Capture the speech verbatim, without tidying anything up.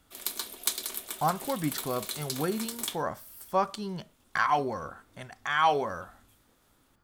Encore Beach Club and waiting for a fucking hour. An hour.